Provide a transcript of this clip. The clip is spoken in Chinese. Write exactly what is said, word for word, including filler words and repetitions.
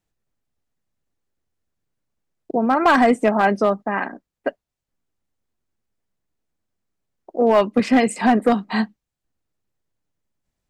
我妈妈很喜欢做饭，我不是很喜欢做饭。